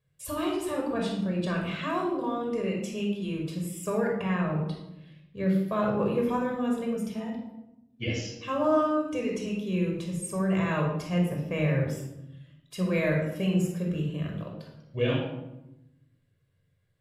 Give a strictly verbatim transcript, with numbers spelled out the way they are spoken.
So I just have a question for you, John. How long did it take you to sort out your fa- well, your father-in-law's name was Ted? How long did it take you to sort out Ted's affairs to where things could be handled?